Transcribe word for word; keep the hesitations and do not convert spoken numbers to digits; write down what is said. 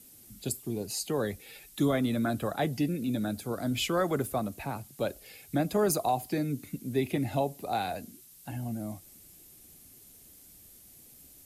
just through that story. Do I need a mentor? I didn't need a mentor. I'm sure I would have found a path, but mentors often, they can help, uh, I don't know,